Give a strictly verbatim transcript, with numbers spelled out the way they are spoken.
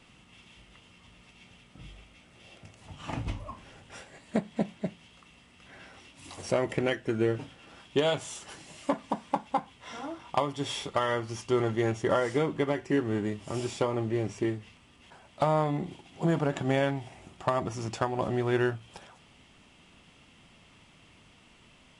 Sound connected there. Yes. Huh? I was just all right, I was just doing a V N C. Alright, go go back to your movie. I'm just showing them V N C. Um let me open a command prompt. This is a terminal emulator.